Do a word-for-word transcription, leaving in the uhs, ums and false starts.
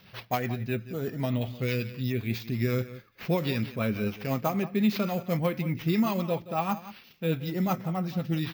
bei der D I P immer noch äh, die richtige Vorgehensweise ist. Ja, und damit bin ich dann auch beim heutigen Thema und auch da, äh, wie immer, kann man sich natürlich